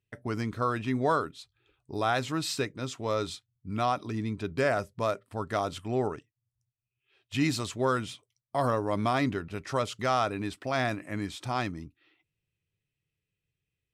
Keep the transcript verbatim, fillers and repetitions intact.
with encouraging words. Lazarus' sickness was not leading to death, but for God's glory. Jesus' words are a reminder to trust God and His plan and His timing.